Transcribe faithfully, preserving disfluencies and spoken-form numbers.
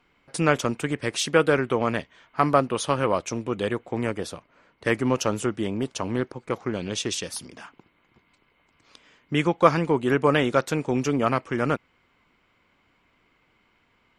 같은 날 전투기 백십여 대를 동원해 한반도 서해와 중부 내륙 공역에서 대규모 전술 비행 및 정밀 폭격 훈련을 실시했습니다. 미국과 한국, 일본의 이 같은 공중연합훈련은